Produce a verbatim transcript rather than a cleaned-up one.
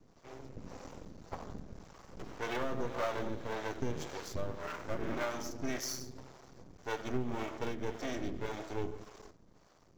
Perioada care ne pregătește sau care ne-a înscris pe drumul pregătirii pentru